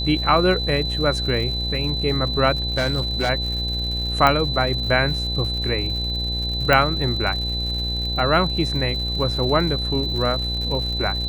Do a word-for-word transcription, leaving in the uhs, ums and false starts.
The outer edge was gray, then came a broad band of black, followed by bands of gray, brown and black. Around his neck was a wonderful ruff of black.